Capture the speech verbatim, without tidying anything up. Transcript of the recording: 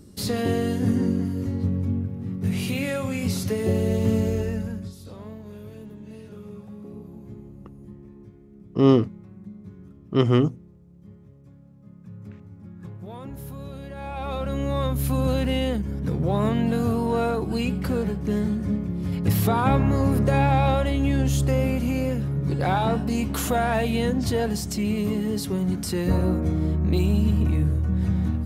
Here we stand, somewhere in the middle. Mm. Mm-hmm. One foot out and one foot in. No wonder what we could have been. If I moved out and you stayed here, would I be crying jealous tears when you tell me you